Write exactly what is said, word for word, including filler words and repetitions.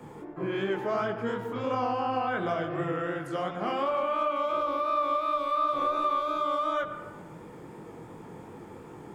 If I could fly like birds on high,